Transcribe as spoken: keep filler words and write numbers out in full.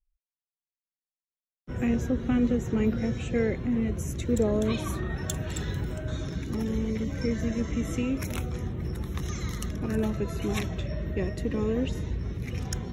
I also found this Minecraft shirt and it's two dollars. And here's a U P C. I don't know if it's marked. Yeah, two dollars.